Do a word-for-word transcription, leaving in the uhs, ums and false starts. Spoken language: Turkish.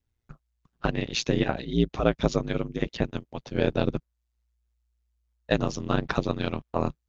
Hani işte ya iyi para kazanıyorum diye kendimi motive ederdim. En azından kazanıyorum falan.